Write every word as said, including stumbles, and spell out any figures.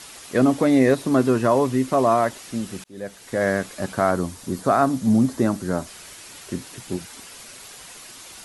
Eu não conheço, mas eu já ouvi falar que sim, que ele é, que é, é caro. Isso há muito tempo já. Que, tipo,